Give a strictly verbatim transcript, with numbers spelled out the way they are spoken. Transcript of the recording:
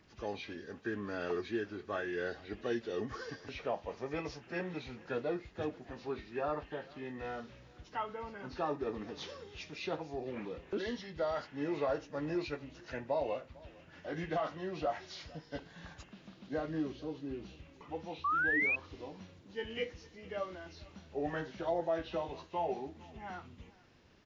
vakantie. En Pim uh, logeert dus bij uh, zijn peetoom. Schappig. We willen voor Pim dus een cadeautje kopen. En voor zijn verjaardag krijgt hij een... Uh, Koudonut. Een koudonut. Speciaal voor honden. Lindsay daagt Niels uit, maar Niels heeft natuurlijk geen ballen. En die daagt Niels uit. Ja, Niels, dat is Niels. Wat was het idee daarachter dan? Je likt die donuts. Op het moment dat je allebei hetzelfde getal doet. Ja.